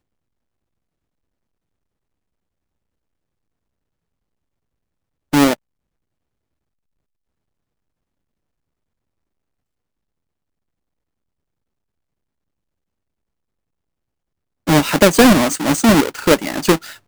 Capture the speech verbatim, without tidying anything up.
还带这样，什么这么有特点？就